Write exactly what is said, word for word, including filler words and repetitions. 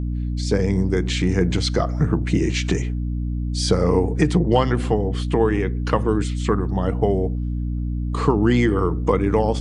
saying that she had just gotten her P H D. So it's a wonderful story. It covers sort of my whole career, but it also